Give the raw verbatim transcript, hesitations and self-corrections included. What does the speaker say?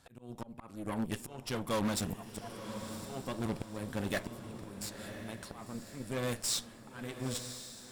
It all gone badly wrong. You thought Joe Gomez had wrapped up. You thought that Liverpool weren't going to get the points. And then Klavan converts, and it was